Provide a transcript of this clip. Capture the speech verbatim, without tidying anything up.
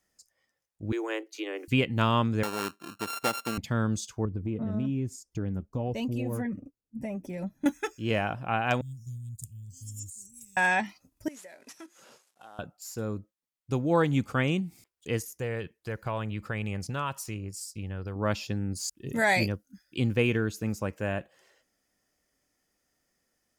We went, you know, in Vietnam, there were disgusting terms toward the Vietnamese uh, during the Gulf thank War. Thank you for, thank you. yeah, I, I won't go into all this. Uh, please don't. uh, so the war in Ukraine, is they're, they're calling Ukrainians Nazis, you know, the Russians, right. you know, invaders, things like that.